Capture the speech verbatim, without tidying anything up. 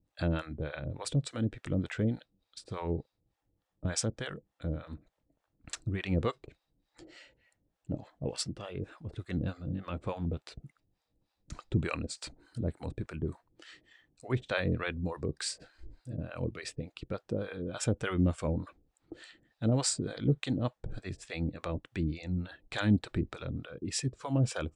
and uh, was not so many people on the train, so I sat there um, reading a book. No, I wasn't. I was looking in, in my phone, but to be honest, like most people do, I wished I read more books, uh, I always think, but uh, I sat there with my phone, and I was uh, looking up this thing about being kind to people, and uh, is it for myself